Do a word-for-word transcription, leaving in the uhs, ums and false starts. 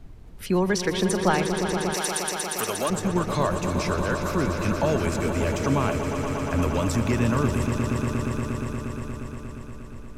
Fuel restrictions apply. For the ones who work hard to ensure their crew can always go the extra mile, and the ones who get in early